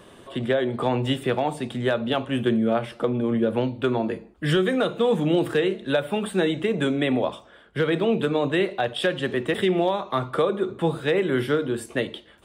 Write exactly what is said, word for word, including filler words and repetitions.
qu'il y a une grande différence et qu'il y a bien plus de nuages comme nous lui avons demandé. Je vais maintenant vous montrer la fonctionnalité de mémoire. Je vais donc demander à ChatGPT, écris-moi un code pour créer le jeu de Snake.